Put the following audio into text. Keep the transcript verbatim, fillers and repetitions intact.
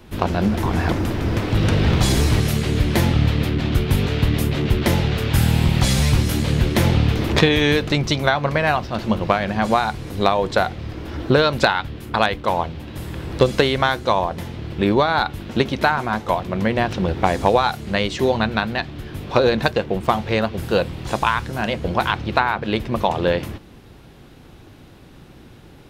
ตอนนั้นเอานะครับคือจริงๆแล้วมันไม่แน่นอนเสมอไปนะครับว่าเราจะเริ่มจากอะไรก่อนดนตรีมาก่อนหรือว่าลิกีตาร์มาก่อนมันไม่แน่เสมอไปเพราะว่าในช่วงนั้นๆเนี่ยเผอิญถ้าเกิดผมฟังเพลงแล้วผมเกิดสปาร์คขึ้นมาเนี่ยผมก็อัดกีตาร์เป็นลิกขึ้นมาก่อนเลย